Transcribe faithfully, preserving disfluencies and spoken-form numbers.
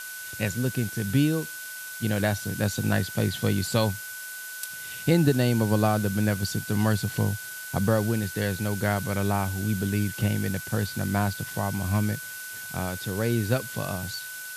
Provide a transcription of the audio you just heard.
that's looking to build, you know, that's a, that's a nice place for you. So in the name of Allah, the Beneficent, the Merciful, I bear witness there is no God but Allah, who we believe came in the person of Master Prophet Muhammad uh, to raise up for us